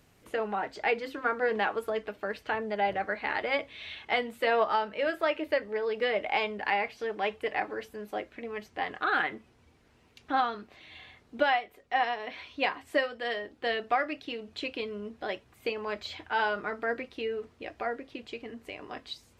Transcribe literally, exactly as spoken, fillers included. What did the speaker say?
so much. I just remember, and that was like the first time that I'd ever had it, and so um it was, like I said, really good, and I actually liked it ever since, like, pretty much then on. Um but uh yeah, so the the barbecue chicken, like, sandwich, um or barbecue yeah barbecue chicken sandwich